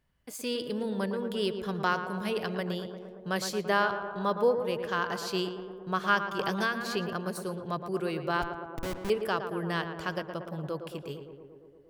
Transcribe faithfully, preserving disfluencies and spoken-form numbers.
ꯑꯁꯤ ꯏꯃꯨꯡ ꯃꯅꯨꯡꯒꯤ ꯐꯝꯕꯥꯛ ꯀꯨꯝꯍꯩ ꯑꯃꯅꯤ, ꯃꯁꯤꯗ ꯃꯕꯣꯛ ꯔꯦꯈꯥ ꯑꯁꯤ ꯃꯍꯥꯛꯀꯤ ꯑꯉꯥꯡꯁꯤꯡ ꯑꯃꯁꯨꯡ ꯃꯄꯨꯔꯣꯏꯕ ꯔꯥꯟꯕꯤꯔ ꯀꯥꯄꯨꯔꯅ ꯊꯥꯒꯠꯄ ꯐꯣꯡꯗꯣꯛꯈꯤꯗꯦ꯫